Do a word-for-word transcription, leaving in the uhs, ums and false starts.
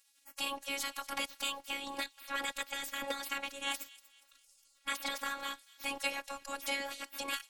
研究者特別研究員の島田達也さんのおしゃべりです。那城さんはせんきゅうひゃくごじゅうはちねん